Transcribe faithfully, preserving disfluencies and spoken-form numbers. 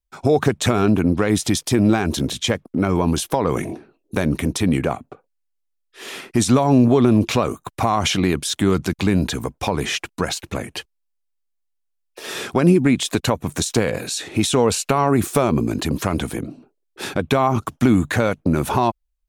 Hawker turned and raised his tin lantern to check no one was following, then continued up. His long woolen cloak partially obscured the glint of a polished breastplate. When he reached the top of the stairs, he saw a starry firmament in front of him. A dark blue curtain of half